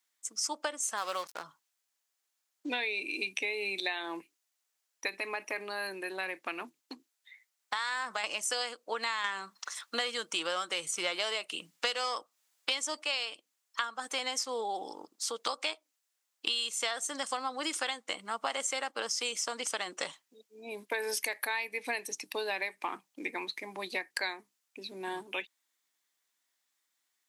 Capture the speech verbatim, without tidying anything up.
Súper sabrosa. No, y, y que y la tete materna de la arepa, ¿no? Ah, bueno, eso es una, una disyuntiva, donde si de allá o de aquí. Pero pienso que ambas tienen su, su toque y se hacen de forma muy diferente. No pareciera, pero sí, son diferentes. Sí, pues es que acá hay diferentes tipos de arepa. Digamos que en Boyacá, que es una región,